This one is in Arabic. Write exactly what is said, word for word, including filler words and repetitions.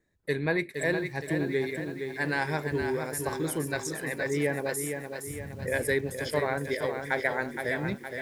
الملك قال هاتوه ليا، انا هاخده استخلصه لنفسي، يعني هيبقى ليا انا بس، يبقى زي مستشار عندي او حاجه عندي، فاهمني؟